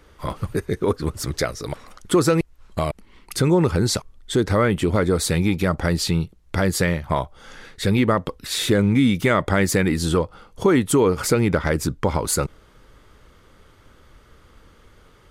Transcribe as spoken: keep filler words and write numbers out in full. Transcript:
啊，为什么怎么讲什么？做生意啊，成功的很少，所以台湾有句话叫生意怕拍生拍生哈，生意怕生意怕拍生的意思说，会做生意的孩子不好生。